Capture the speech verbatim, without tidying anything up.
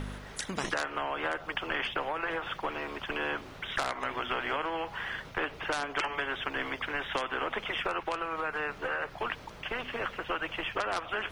بله. در نهایت میتونه اشتغال حفظ کنه، میتونه سرمایه گذاری ها رو به انجام برسونه، میتونه صادرات کشور رو بالا ببره، کل کیف اقتصاد کشور افزایش